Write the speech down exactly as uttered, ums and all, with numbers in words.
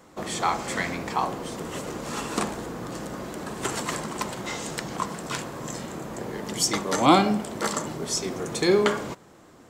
Shock training collars. Receiver one, receiver two.